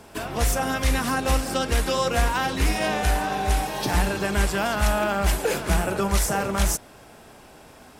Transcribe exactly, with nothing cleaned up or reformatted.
واسه همین حلال زاده دور علیه کرده نجف مردم سرمست